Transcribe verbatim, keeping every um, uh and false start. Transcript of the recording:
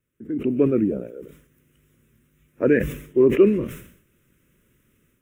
Toplanır yani. Hani, unuttun mu?